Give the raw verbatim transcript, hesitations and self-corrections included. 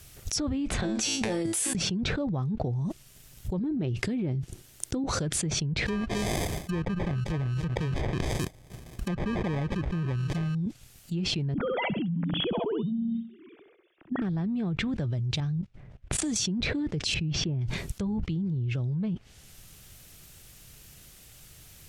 作为曾经的自行车王国，我们每个人都和自行车有着很不然的故事。那接下来这篇文章也许能纳兰妙珠的文章，自行车的曲线都比你柔媚。